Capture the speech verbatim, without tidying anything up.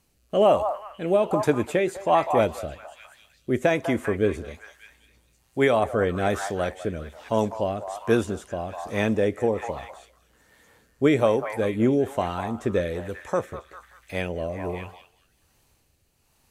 Hello, and welcome to the Chase Clock website. We thank you for visiting. We offer a nice selection of home clocks, business clocks, and decor clocks. We hope that you will find today the perfect analog or